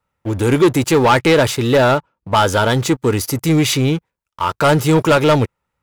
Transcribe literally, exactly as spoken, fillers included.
उदरगतीचे वाटेर आशिल्ल्या बाजारांचे परिस्थितीविशीं आकांत येवंक लागला म्हज्या.